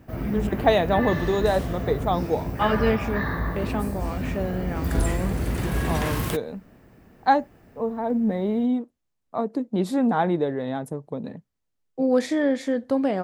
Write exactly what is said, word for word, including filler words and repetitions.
就是开演唱会不都在什么北上广？哦，对，是北上广深，然后，哦，对，哎，我还没，哦，对，你是哪里的人呀？在国内？我是是东北